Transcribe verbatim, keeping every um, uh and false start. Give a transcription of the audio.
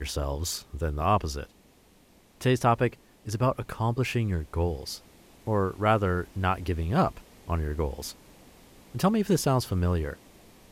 yourselves than the opposite. Today's topic is about accomplishing your goals, or rather not giving up on your goals. And tell me if this sounds familiar.